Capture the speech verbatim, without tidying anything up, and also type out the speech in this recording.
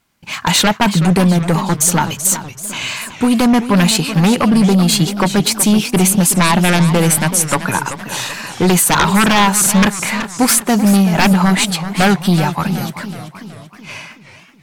A šlapat budeme do Hoclavic. Půjdeme po našich nejoblíbenějších kopečcích, kdy jsme s Marvelem byli snad stokrát. Lysá hora, Smrk, Pustevny, Radhošť, Velký Javorník.